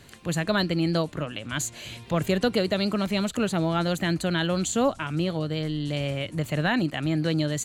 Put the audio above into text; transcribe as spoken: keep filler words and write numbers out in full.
pues acaban teniendo problemas. Por cierto, que hoy también conocíamos que los abogados de Antón Alonso, amigo del, eh, de Cerdán y también dueño de